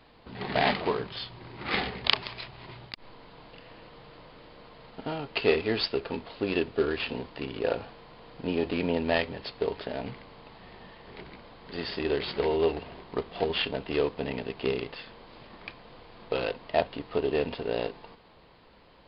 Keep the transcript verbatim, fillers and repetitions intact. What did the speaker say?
backwards. Okay, here's the completed version with the uh, neodymium magnets built in. As you see, there's still a little repulsion at the opening of the gate, but after you put it into that